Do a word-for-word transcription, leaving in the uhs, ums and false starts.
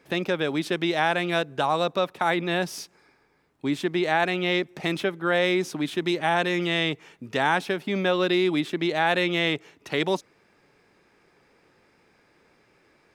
Think of it. We should be adding a dollop of kindness. We should be adding a pinch of grace. We should be adding a dash of humility. We should be adding a table.